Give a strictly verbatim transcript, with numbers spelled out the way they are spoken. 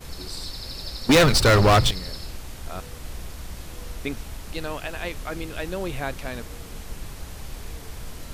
We haven't started watching it. Uh, think, you know, and I, I mean, I know we had kind of